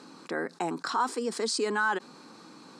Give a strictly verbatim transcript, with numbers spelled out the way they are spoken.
and coffee aficionado